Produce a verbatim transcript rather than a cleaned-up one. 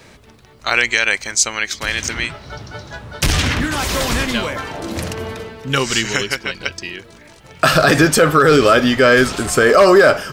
I don't get it. Can someone explain it to me? You're not going anywhere. No. Nobody will explain that to you. I did temporarily lie to you guys and say, oh yeah,